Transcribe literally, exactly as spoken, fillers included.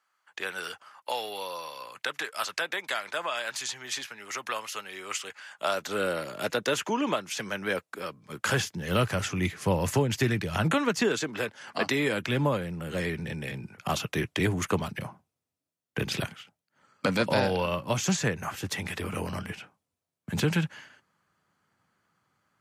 dernede. Og øh, der, det, altså der, dengang, der var antisemitismen jo så blomstrende i Østrig, at, øh, at der, der skulle man simpelthen være øh, kristen eller katolik for at få en stilling der. Han konverterede simpelthen, ja. Men det jeg glemmer en, en, en, en altså det, det husker man jo, den slags. Men hvad, hvad? Og, øh, og så sagde han, så tænker jeg, det var da underligt. Men så det,